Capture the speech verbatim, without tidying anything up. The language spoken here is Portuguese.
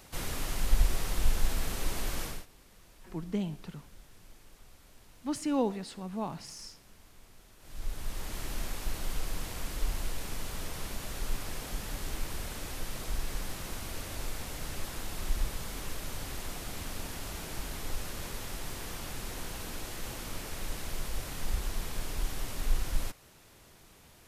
Por dentro? Você ouve a sua voz?